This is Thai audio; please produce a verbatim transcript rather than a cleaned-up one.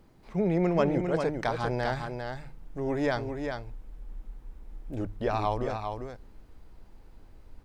พรุ่งนี้มันวันหยุดราชการนะนะรู้หรือยังรู้หรือยังหยุดยาวด้วย